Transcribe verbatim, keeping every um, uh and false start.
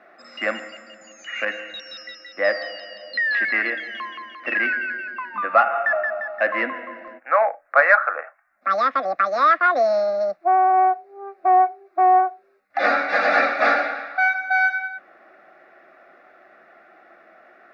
семь, шесть, пять, четыре, три, два, один. Ну, поехали. Поехали, поехали.